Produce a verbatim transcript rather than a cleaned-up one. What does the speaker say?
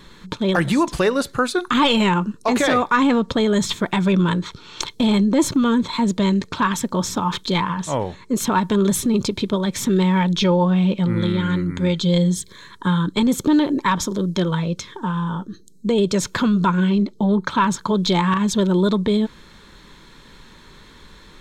playlist. Are you a playlist person? I am. Okay. And so I have a playlist for every month. And this month has been classical soft jazz. Oh. And so I've been listening to people like Samara Joy and mm. Leon Bridges. Um, and it's been an absolute delight. Um, they just combined old classical jazz with a little bit